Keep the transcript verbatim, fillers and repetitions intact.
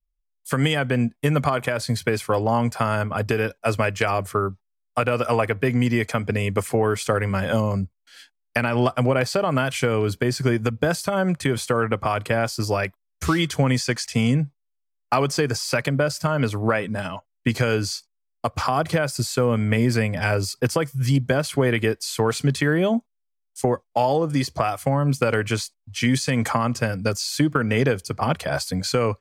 for me, I've been in the podcasting space for a long time. I did it as my job for another, like a big media company before starting my own. And I what I said on that show is basically the best time to have started a podcast is like pre twenty sixteen. I would say the second best time is right now, because a podcast is so amazing as it's like the best way to get source material for all of these platforms that are just juicing content that's super native to podcasting. So